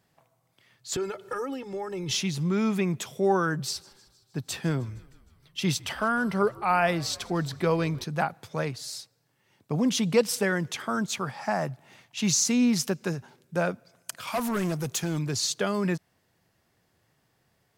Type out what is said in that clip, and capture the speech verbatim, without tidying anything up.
So in the early morning, she's moving towards the tomb. She's turned her eyes towards going to that place. But when she gets there and turns her head, she sees that the, the covering of the tomb, the stone is